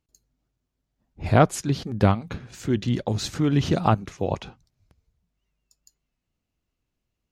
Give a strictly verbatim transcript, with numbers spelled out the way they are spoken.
Herzlichen Dank für die ausführliche Antwort.